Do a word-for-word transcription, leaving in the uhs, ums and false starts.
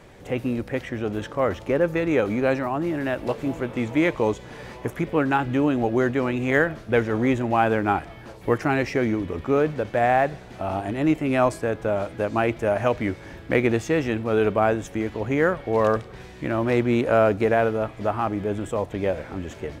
taking you pictures of these cars. Get a video. You guys are on the internet looking for these vehicles. If people are not doing what we're doing here, there's a reason why they're not. We're trying to show you the good, the bad, uh, and anything else that, uh, that might uh, help you make a decision whether to buy this vehicle here or, you know, maybe uh, get out of the, the hobby business altogether. I'm just kidding.